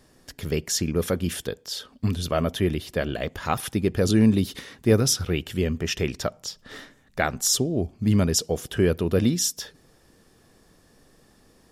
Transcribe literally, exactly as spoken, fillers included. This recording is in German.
Quecksilber vergiftet. Und es war natürlich der Leibhaftige persönlich, der das Requiem bestellt hat. Ganz so, wie man es oft hört oder liest.